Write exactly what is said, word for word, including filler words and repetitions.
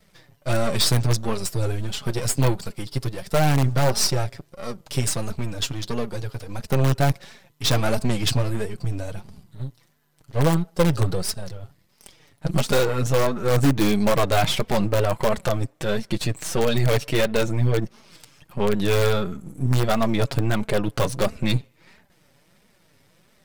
Uh, és szerintem az borzasztó előnyös, hogy ezt maguknak így ki tudják találni, beosztják, uh, kész vannak minden sulis dologgal, gyakorlatilag megtanulták, és emellett mégis marad idejük mindenre. Roland, te mit gondolsz erről? Hát most ez a, az idő maradásra pont bele akartam itt egy kicsit szólni, hogy kérdezni, hogy, hogy uh, nyilván amiatt, hogy nem kell utazgatni,